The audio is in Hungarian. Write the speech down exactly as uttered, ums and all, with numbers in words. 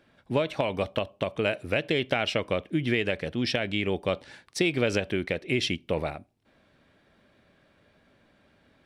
Vagy hallgattattak le vetélytársakat, ügyvédeket, újságírókat, cégvezetőket és így tovább.